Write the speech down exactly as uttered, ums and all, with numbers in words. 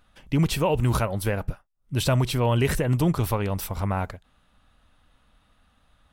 die moet je wel opnieuw gaan ontwerpen. Dus daar moet je wel een lichte en een donkere variant van gaan maken.